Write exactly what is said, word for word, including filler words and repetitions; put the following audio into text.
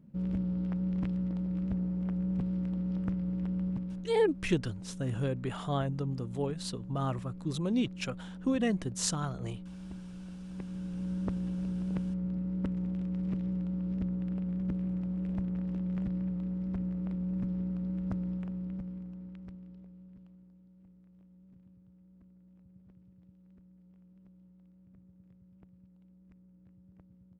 Impudence! They heard behind them the voice of Marva Kuzmanicha, who had entered silently.